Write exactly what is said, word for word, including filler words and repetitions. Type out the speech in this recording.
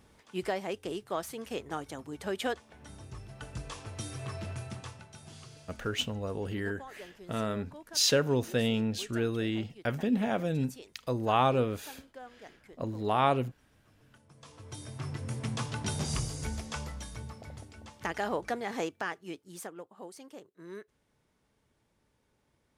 預計喺幾個星期內就會推出。A personal level here, um, several things really. I've been having a lot of, a lot of. 大家好，今日係八月二十六號星期五。